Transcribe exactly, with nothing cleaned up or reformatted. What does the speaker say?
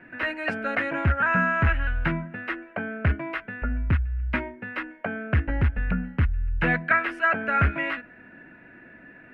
There comes a time